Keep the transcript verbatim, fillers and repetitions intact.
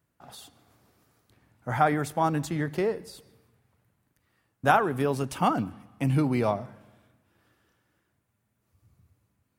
or how you're responding to your kids. That reveals a ton in who we are.